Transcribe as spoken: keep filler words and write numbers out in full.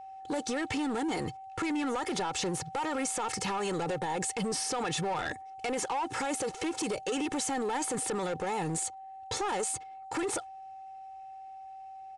Like European linen, premium luggage options, buttery soft Italian leather bags, and so much more. And is all priced at fifty to eighty percent less than similar brands. Plus, Quince